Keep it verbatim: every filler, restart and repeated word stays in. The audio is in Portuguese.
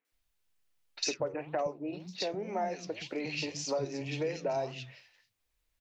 Você pode achar alguém que te ame mais pra te preencher esses vazios de verdade.